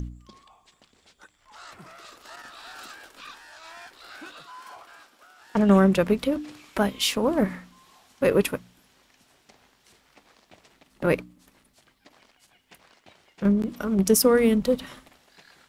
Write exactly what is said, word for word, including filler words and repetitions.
I don't know where I'm jumping to, but sure. Wait, which way? Wait. I'm, I'm disoriented.